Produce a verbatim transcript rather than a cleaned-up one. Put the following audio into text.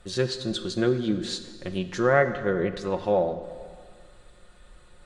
Resistance was no use, and he dragged her into the hall.